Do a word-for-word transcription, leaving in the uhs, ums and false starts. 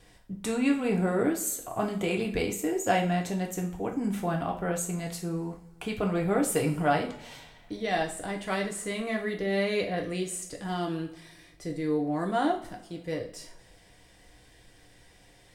Do you rehearse on a daily basis? I imagine it's important for an opera singer to keep on rehearsing, right? Yes, I try to sing every day, at least um, to do a warm-up, keep it